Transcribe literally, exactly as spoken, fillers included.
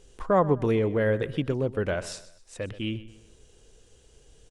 "Probably aware that he delivered us," said he.